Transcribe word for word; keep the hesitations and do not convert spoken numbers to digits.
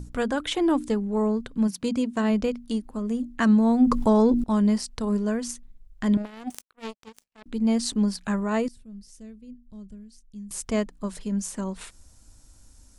Production of the world must be divided equally among all honest toilers, and man's greatest happiness must arise from serving others instead of himself.